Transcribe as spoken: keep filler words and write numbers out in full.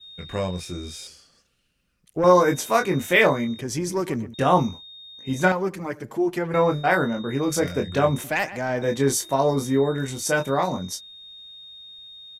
and promises. Well, it's fucking failing because he's looking dumb. He's not looking like the cool Kevin Owens I remember. He looks like the dumb fat guy that just follows the orders of Seth Rollins.